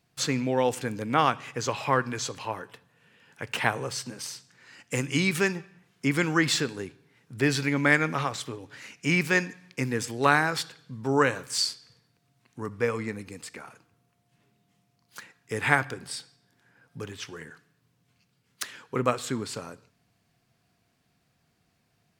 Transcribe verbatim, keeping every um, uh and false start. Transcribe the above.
seen more often than not is a hardness of heart, a callousness. And even, even recently, visiting a man in the hospital, even in his last breaths, rebellion against God. It happens, but it's rare. What about suicide?